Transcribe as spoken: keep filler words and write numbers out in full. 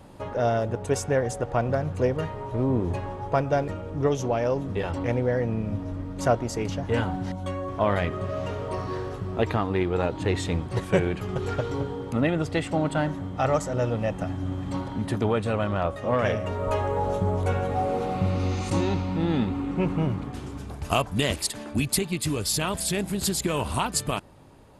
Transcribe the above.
Uh, the twist there is the pandan flavor. Ooh. Pandan grows wild yeah. anywhere in Southeast Asia. Yeah. All right. I can't leave without tasting the food. The name of this dish one more time? Arroz a la luneta. You took the words out of my mouth. All right. Mm-hmm. Mm-hmm. Up next, we take you to a South San Francisco hotspot.